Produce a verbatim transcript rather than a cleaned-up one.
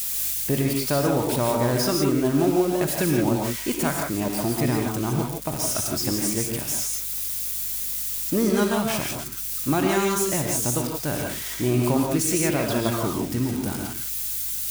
Beryktade åklagare som vinner mål efter mål i takt med att konkurrenterna hoppas att de ska misslyckas. Nina Larsson, Marians äldsta dotter, med en komplicerad relation till modern.